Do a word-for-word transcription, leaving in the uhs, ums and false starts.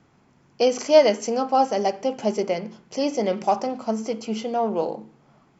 it's clear that Singapore's elected President plays an important constitutional role